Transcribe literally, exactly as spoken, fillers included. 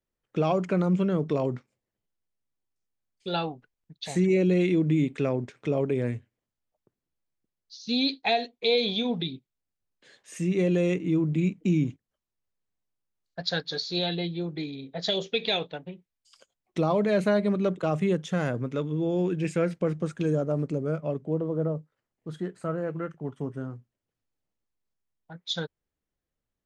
Cloud का नाम सुने हो? क्लाउड, क्लाउड, अच्छा C L A U D, cloud, cloud A I, C L A U D, C L A U D E. अच्छा अच्छा, C L A U D, अच्छा उस पे क्या होता है भाई? क्लाउड ऐसा है कि मतलब काफी अच्छा है, मतलब वो रिसर्च पर्पस के लिए ज्यादा मतलब है, और कोड वगैरह उसके सारे एक्यूरेट कोड्स होते हैं। अच्छा